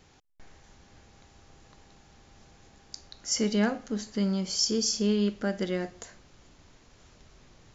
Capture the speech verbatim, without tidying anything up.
сериал пустыня все серии подряд